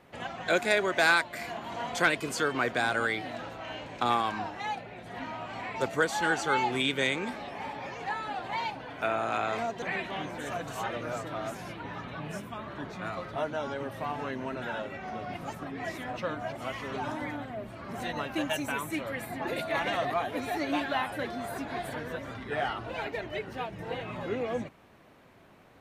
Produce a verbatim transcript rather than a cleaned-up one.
Okay, we're back. Trying to conserve my battery. Um, the parishioners are leaving. Uh, oh no, they were following one of the, the church ushers. He like thinks he's bouncer. A secret service guy. I know, right? He acts like he's secret service. Yeah. Yeah, I got a big job today.